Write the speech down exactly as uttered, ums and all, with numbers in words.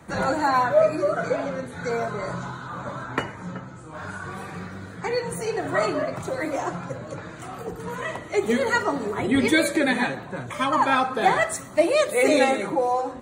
So happy, you can't even stand it. I didn't see the ring, Victoria. It didn't you, have a light. You're just gonna have. How about that? That's fancy. Isn't that cool?